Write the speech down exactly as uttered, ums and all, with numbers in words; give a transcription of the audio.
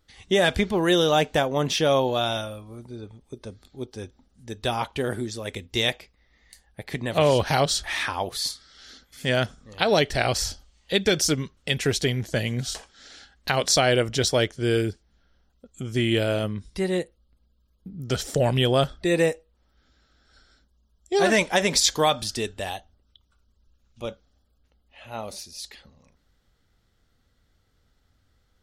Yeah, people really like that one show uh, with the with the with the, the doctor who's like a dick. I could never. Oh, House. House. Yeah. yeah, I liked House. It did some interesting things outside of just like the the um. Did it? The formula. Did it? Yeah. I think I think Scrubs did that, but House is kind of.